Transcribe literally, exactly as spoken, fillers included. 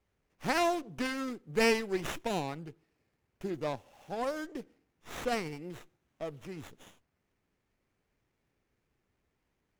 How do they respond to the hard sayings of Jesus?